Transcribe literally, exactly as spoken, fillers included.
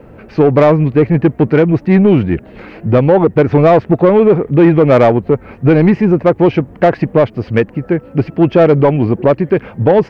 съобразно техните потребности и нужди. Да могат персонал спокойно да, да идва на работа, да не мисли за това какво ще, как си плаща сметките, да си получава редовно заплатите, болницата